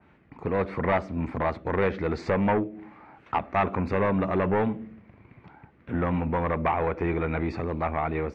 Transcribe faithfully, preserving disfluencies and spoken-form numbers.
كلوت في الراس من فراس قريش للسمو أبطالكم سلام لألبهم اللهم بمربع وتيق للنبي صلى الله عليه وسلم